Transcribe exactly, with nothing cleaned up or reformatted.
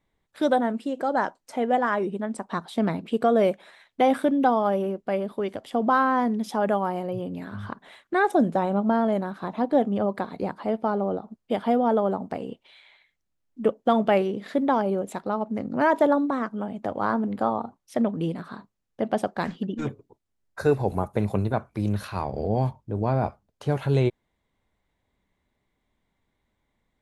คือตอนนั้นพี่ก็แบบใช้เวลาอยู่ที่นั่นสักพักใช่ไหมพี่ก็เลยได้ขึ้นดอยไปคุยกับชาวบ้านชาวดอยอะไรอย่างเงี้ยค่ะน่าสนใจมากๆเลยนะคะถ้าเกิดมีโอกาสอยากให้ฟาโลลองอยากให้วาโลลองไปดูลองไปขึ้นดอยดูสักรอบหนึ่งมันอาจจะลำบากหน่อยแต่ว่ามันก็สนุกดีนะคะเป็นประสบการณ์ที่ดีคือคือผมอะเป็นคนที่แบบปีนเขาหรือว่าแบบเที่ยวทะเล